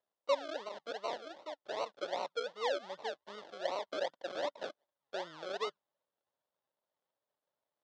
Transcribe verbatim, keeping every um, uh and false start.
तुमने लापरवाही से कार चलाते हुए मुझे तीस लाख रकम तो मेरे